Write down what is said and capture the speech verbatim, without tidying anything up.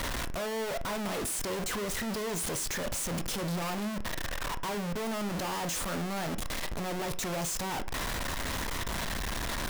"Oh, I might stay two or three days this trip," said the kid, yawning. "I've been on the Dodge for a month, and I'd like to rest up."